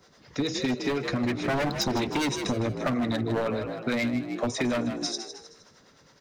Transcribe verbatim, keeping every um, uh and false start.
This feature can be found to the east of the prominent water plane Posidonis.